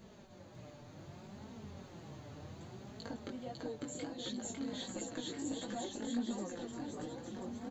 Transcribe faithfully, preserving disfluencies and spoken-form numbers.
Как приятно, скажи, скажи, скажи, скажи, скажи, скажи.